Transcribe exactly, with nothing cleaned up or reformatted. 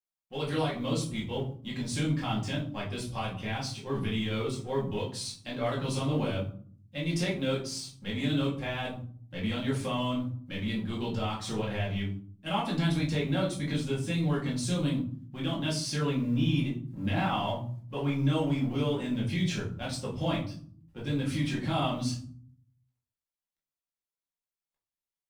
Well, if you're like most people, you consume content like this podcast or videos or books and articles on the web, and you take notes, maybe in a notepad, maybe on your phone, maybe in Google Docs or what have you. And oftentimes we take notes because the thing we're consuming, we don't necessarily need now, but we know we will in the future. That's the point. But then the future comes